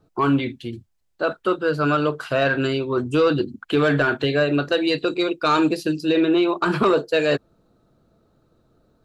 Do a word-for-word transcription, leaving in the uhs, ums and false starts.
On duty. तब तो फिर समझ लो खैर नहीं, वो जो केवल डांटेगा, मतलब ये तो केवल काम के सिलसिले में नहीं, वो अना बच्चा का